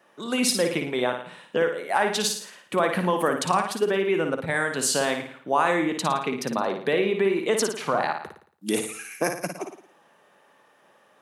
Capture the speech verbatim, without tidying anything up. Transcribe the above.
at least making me, uh, there. I just, do I come over and talk to the baby? Then the parent is saying, why are you talking to my baby? It's a trap. Yeah.